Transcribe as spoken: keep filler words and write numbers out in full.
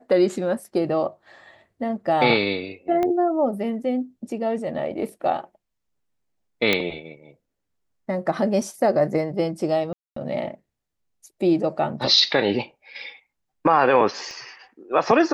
たりしますけど、なんか、それええはもう全然違うじゃないですか。ええなんか激しさが全然違いますよね。スピード感とか。確かにね。まあでも、すまあ、それぞ